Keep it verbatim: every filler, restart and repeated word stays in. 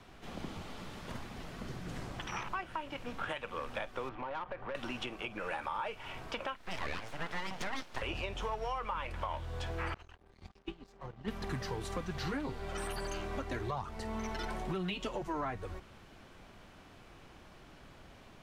I find it incredible that those myopic Red Legion ignorami did not realize they were going directly into a war mind vault. These are lift controls for the drill, but they're locked. We'll need to override them.